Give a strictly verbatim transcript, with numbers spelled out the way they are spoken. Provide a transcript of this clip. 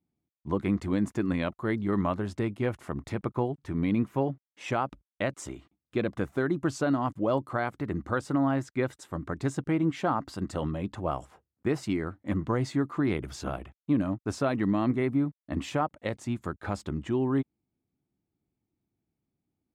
Looking to instantly upgrade your Mother's Day gift from typical to meaningful? Shop Etsy. Get up to thirty percent off well-crafted and personalized gifts from participating shops until May twelfth. This year, embrace your creative side. You know, the side your mom gave you, and shop Etsy for custom jewelry,